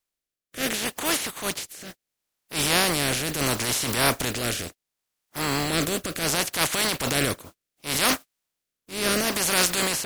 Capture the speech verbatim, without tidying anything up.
Как же кофе хочется!» Я неожиданно для себя предложил: «Могу показать кафе неподалеку. Идем?» И она без раздумий